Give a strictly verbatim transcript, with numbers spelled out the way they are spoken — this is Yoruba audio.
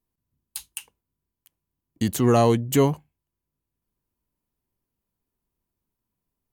Ìtura ọjọ́.